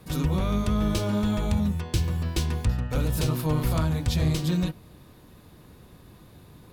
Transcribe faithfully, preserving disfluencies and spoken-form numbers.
to the world, but I settle for a finding change in the